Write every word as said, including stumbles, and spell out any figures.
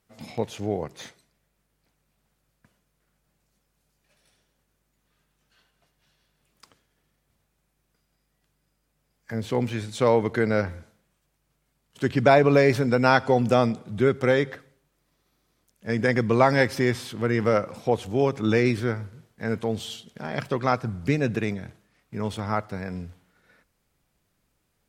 Gods woord. En soms is het zo, we kunnen een stukje Bijbel lezen en daarna komt dan de preek. En ik denk het belangrijkste is wanneer we Gods woord lezen en het ons ja, echt ook laten binnendringen in onze harten. En